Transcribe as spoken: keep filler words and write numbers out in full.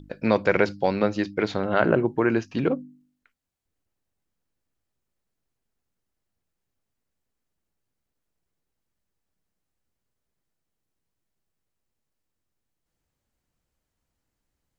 no te respondan si es personal, algo por el estilo.